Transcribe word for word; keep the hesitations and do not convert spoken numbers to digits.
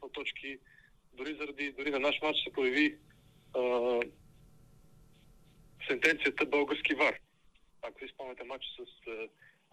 точки. Дори заради, дори на наш матч се появи а, сентенцията български вар. Ако си спомняте матча с